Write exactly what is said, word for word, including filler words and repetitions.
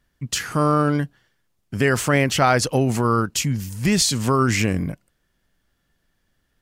turn their franchise over to this version